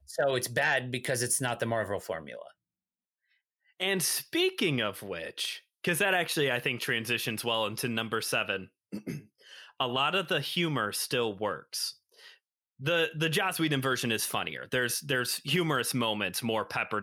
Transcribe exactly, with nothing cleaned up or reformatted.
So it's bad because it's not the Marvel formula. And speaking of which, because that actually, I think, transitions well into number seven. A lot of the humor still works. The the Joss Whedon version is funnier. There's there's humorous moments more peppered